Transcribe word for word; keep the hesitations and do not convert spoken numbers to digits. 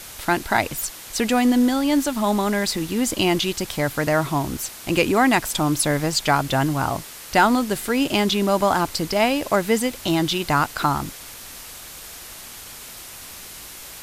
upfront price. So join the millions of homeowners who use Angie to care for their homes and get your next home service job done well. Download the free Angie mobile app today or visit Angie dot com.